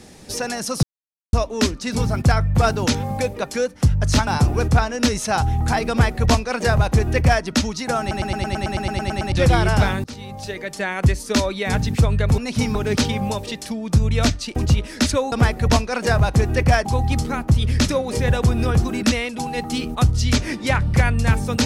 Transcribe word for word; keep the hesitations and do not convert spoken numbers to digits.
부산에서 서울 지도상 딱 봐도 끝과 끝 장아 랩하는 의사 칼과 마이크 번갈아 잡아 그때까지 부지런히 가라 제가 다 됐어야지 평가문 내 힘으로 힘없이 두드렸지 소 마이크 번갈아 잡아 그때까지 고기 파티 또 새로운 얼굴이 내 눈에 띄었지 약간 낯선